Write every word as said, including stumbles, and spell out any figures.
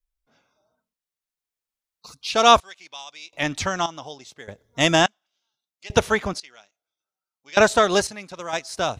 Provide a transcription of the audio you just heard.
Shut off Ricky Bobby and turn on the Holy Spirit. Amen? Get the frequency right. We got to start listening to the right stuff.